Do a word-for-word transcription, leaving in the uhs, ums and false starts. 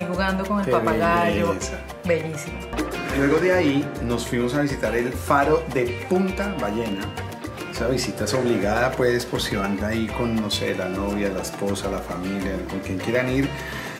jugando con el Qué papagayo. Belleza. Bellísimo. Luego de ahí nos fuimos a visitar el faro de Punta Ballena. Esa visita es obligada, pues, por si van ahí con, no sé, la novia, la esposa, la familia, con quien quieran ir.